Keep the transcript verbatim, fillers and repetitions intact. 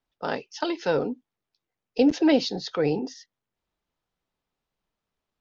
by telephone, information screens,